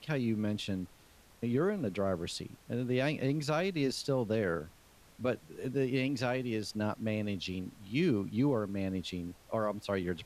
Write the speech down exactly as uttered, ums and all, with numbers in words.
how you mentioned you're in the driver's seat, and the anxiety is still there, but the anxiety is not managing you. You are managing, or I'm sorry, your